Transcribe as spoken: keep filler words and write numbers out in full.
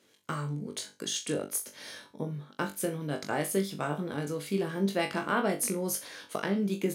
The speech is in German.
Armut gestürzt. Um achtzehnhundertdreißig waren also viele Handwerker arbeitslos, vor allem die